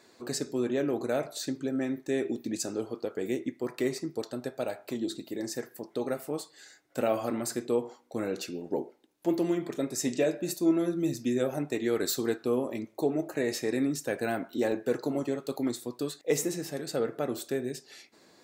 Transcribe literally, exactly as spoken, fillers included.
que se podría lograr simplemente utilizando el J P G y por qué es importante para aquellos que quieren ser fotógrafos trabajar más que todo con el archivo RAW. Punto muy importante, si ya has visto uno de mis videos anteriores, sobre todo en cómo crecer en Instagram y al ver cómo yo toco mis fotos, es necesario saber para ustedes